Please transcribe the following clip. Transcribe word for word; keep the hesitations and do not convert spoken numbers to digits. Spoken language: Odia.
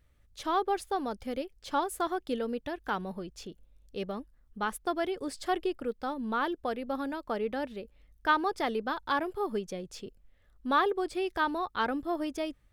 ଛଅ ବର୍ଷ ମଧ୍ୟରେ ଛଅଶହ କିଲୋମିଟର କାମ ହୋଇଛି ଏବଂ ବାସ୍ତବରେ ଉତ୍ସର୍ଗୀକୃତ ମାଲ୍ ପରିବହନ କରିଡର୍‌ରେ କାମ ଚାଲିବା ଆରମ୍ଭ ହୋଇଯାଇଛି । ମାଲ୍ ବୋଝେଇ କାମ ଆରମ୍ଭ ହୋଇଯାଇ